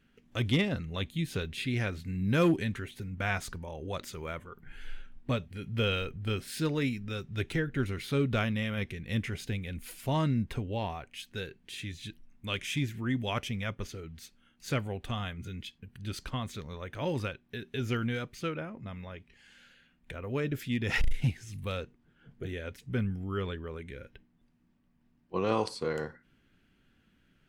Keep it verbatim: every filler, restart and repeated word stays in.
again, like you said, she has no interest in basketball whatsoever. But the, the, the silly, the, the characters are so dynamic and interesting and fun to watch that she's just, like, she's rewatching episodes several times and just constantly like, oh, is that, is there a new episode out? And I'm like, gotta wait a few days, but, but yeah, it's been really, really good. What else there?